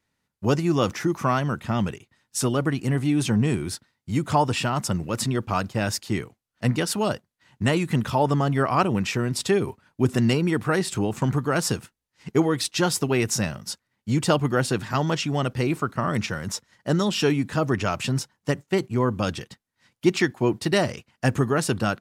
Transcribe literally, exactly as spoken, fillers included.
Whether you love true crime or comedy, celebrity interviews or news, you call the shots on what's in your podcast queue. And guess what? Now you can call them on your auto insurance too with the Name Your Price tool from Progressive. It works just the way it sounds. You tell Progressive how much you want to pay for car insurance, and they'll show you coverage options that fit your budget. Get your quote today at progressive dot